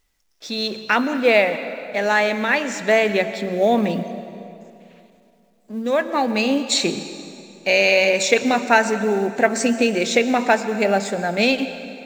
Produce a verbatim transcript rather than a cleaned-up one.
que a mulher ela é mais velha que o homem, normalmente é, chega uma fase do, para você entender, chega uma fase do relacionamento